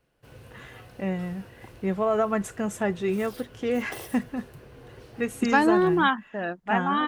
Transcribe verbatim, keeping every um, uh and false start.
É, eu vou lá dar uma descansadinha porque Vai precisa, lá, né? Marta, vai Tá. lá.